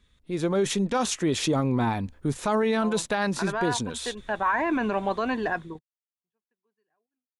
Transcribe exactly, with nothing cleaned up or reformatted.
He's a most industrious young man who thoroughly understands his business.